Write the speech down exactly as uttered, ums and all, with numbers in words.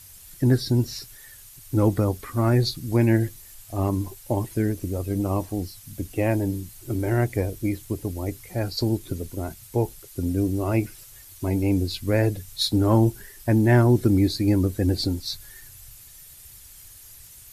Innocence Nobel Prize winner, um, author. The other novels began in America, at least, with The White Castle, To the Black Book, The New Life, My Name is Red, Snow, and now The Museum of Innocence.